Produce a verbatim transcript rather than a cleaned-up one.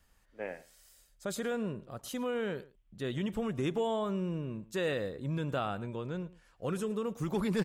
네. 사실은 팀을 이제 유니폼을 네 번째 입는다는 거는 어느 정도는 굴곡 있는